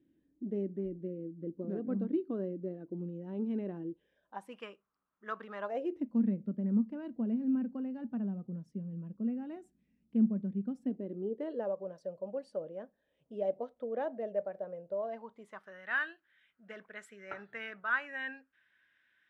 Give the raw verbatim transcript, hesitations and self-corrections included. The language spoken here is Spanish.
de, de, de, del pueblo de Puerto Rico, de, de la comunidad en general. Así que lo primero que dijiste es correcto. Tenemos que ver cuál es el marco legal para la vacunación. El marco legal es que en Puerto Rico se permite la vacunación compulsoria y hay posturas del Departamento de Justicia Federal, del presidente Biden,